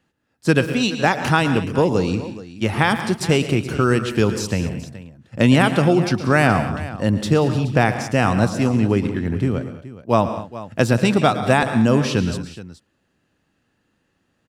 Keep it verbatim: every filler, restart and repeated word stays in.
To defeat that kind of bully, you have to take a courage-filled stand. And you have to hold your ground until he backs down. That's the only way that you're going to do it. Well, as I think about that notion,